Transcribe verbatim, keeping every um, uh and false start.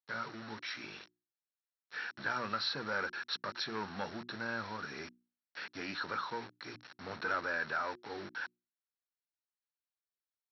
a úbočí. Dál na sever spatřil mohutné hory, jejich vrcholky modravé dálkou